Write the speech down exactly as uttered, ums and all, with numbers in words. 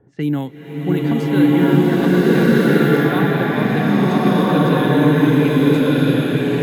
So, you know, when it comes to your your other things, stop above the